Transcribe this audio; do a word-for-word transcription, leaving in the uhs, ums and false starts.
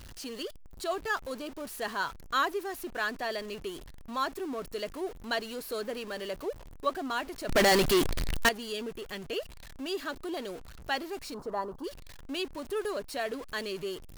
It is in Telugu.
చింది ఛోటా ఉదేపుర్ సహా ఆదివాసి ప్రాంతాలన్నిటి మాతృమూర్తులకు మరియు సోదరీమణులకు ఒక మాట చెప్పడానికి, అది ఏమిటి అంటే, మీ హక్కులను పరిరక్షించడానికి మీ పుత్రుడు వచ్చాడు అనేదే.